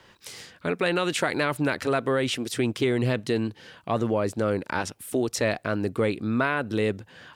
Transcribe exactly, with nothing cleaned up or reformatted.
I'm going to play another track now from that collaboration between Kieran Hebden, otherwise known as Forte, and the great Madlib.